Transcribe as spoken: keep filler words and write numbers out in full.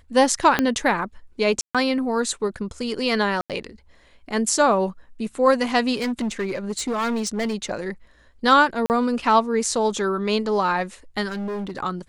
Thus caught in a trap, the Italian horse were completely annihilated, and so, before the heavy infantry of the two armies met each other, not a Roman cavalry soldier remained alive and unwounded on the